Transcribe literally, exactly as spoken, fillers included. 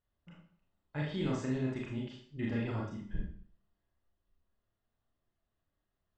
À qui il enseigne la technique du daguerréotype.